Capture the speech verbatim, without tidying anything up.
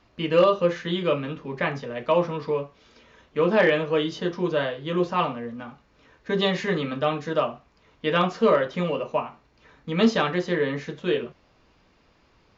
彼得和十一个门徒站起来，高声说：“犹太人和一切住在耶路撒冷的人哪，这件事你们当知道，也当侧耳听我的话。你们想这些人是醉了，